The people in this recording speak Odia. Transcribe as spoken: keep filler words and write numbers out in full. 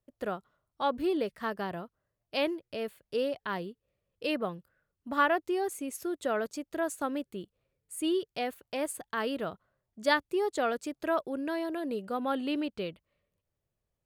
ତ୍ର ଅଭିଲେଖାଗାର, ଏନ୍.ଏଫ୍.ଏ.ଆଇ. ଏବଂ ଭାରତୀୟ ଶିଶୁ ଚଳଚ୍ଚିତ୍ର ସମିତି ସି.ଏଫ୍.ଏସ୍.ଆଇ. ର ଜାତୀୟ ଚଳଚ୍ଚିତ୍ର ଉନ୍ନୟନ ନିଗମ ଲିମିଟେଡ୍